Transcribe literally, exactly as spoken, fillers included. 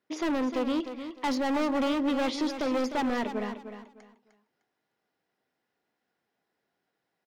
Al cementiri es van obrir diversos tallers de marbre.